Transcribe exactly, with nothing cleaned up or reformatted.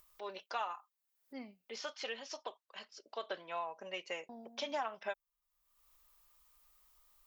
보니까 네. 리서치를 했었거든요. 근데 이제 어... 케냐랑 별